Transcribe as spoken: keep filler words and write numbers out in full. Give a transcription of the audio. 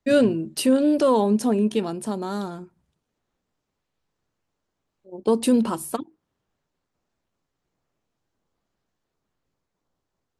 듄, 듄도 엄청 인기 많잖아. 어, 너듄 봤어?